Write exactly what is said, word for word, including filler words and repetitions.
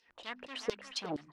Chapter sixteen.